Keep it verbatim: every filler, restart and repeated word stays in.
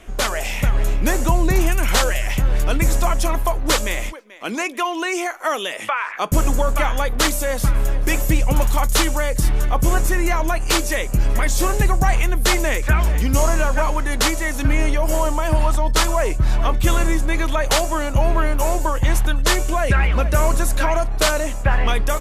Nigga gon' leave here in a hurry. A nigga start tryna fuck with me. A nigga gon' leave here early. I put the work out like recess. Big feet on my car T-Rex. I pull a titty out like E J. Might shoot a nigga right in the V-neck. You know that I rock with the D Js and me and your hoe and my hoe is on three-way. I'm killing these niggas like over and over and over. Instant replay. My dog just caught up thirty. My dog